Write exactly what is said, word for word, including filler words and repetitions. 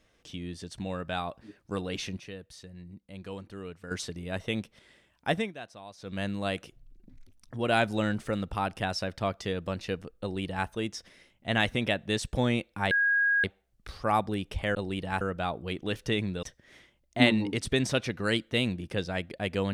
cues. It's more about relationships and, and going through adversity. I think, I think that's awesome. And like what I've learned from the podcast, I've talked to a bunch of elite athletes, and I think at this point, I, I probably care elite about weightlifting. The, and mm-hmm. it's been such a great thing because I, I go